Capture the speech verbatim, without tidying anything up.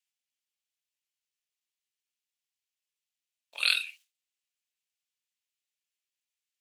Órale.